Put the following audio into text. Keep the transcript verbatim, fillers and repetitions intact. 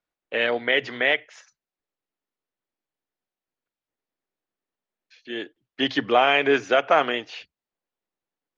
É o Mad Max, Peaky Blinders, exatamente.